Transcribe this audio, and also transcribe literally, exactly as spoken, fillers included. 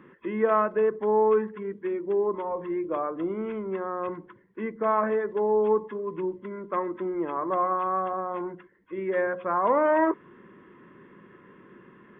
E a depois que pegou nove galinhas e carregou tudo que então tinha lá. E essa onça